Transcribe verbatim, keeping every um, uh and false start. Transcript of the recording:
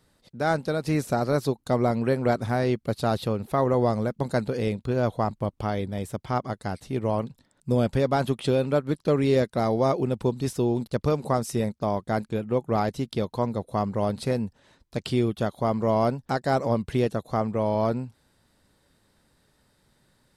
ด้านเจ้าหน้าที่สาธารณสุขกำลังเร่งรัดให้ประชาชนเฝ้าระวังและป้องกันตัวเองเพื่อความปลอดภัยในสภาพอากาศที่ร้อนหน่วยพยาบาลฉุกเฉินรัฐวิกตอเรียกล่าวว่าอุณหภูมิที่สูงจะเพิ่มความเสี่ยงต่อการเกิดโรคร้ายที่เกี่ยวข้องกับความร้อนเช่นตะคริวจากความร้อนอาการอ่อนเพลียจากความร้อน